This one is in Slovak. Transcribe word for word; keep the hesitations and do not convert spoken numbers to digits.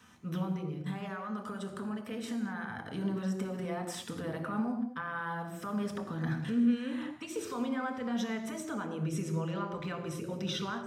v Londýne. Hej, a on do College of Communication na University of the Arts študuje reklamu a veľmi je spokojná. Mm-hmm. Ty si spomínala teda, že cestovanie by si zvolila, pokiaľ by si odišla